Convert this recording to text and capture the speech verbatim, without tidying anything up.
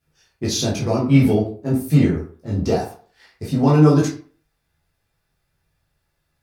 It's centered on evil and fear and death. If you want to know the truth,